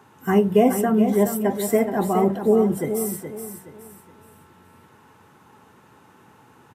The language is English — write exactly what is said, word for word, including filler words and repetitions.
I guess I'm just upset about all this.